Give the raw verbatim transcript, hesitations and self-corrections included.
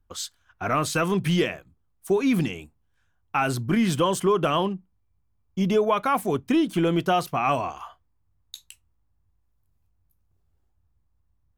around seven p m for evening. As breeze don slow down, e dey waka for three kilometers per hour.